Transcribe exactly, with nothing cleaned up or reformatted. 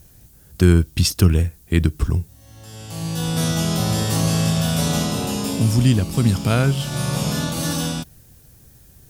de pistolets et de plomb. On vous lit la première page.